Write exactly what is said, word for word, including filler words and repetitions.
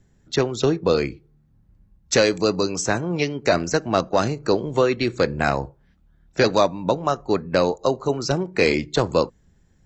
trông rối bời. Trời vừa bừng sáng nhưng cảm giác ma quái cũng vơi đi phần nào. Việc vào bóng ma cụt đầu ông không dám kể cho vợ.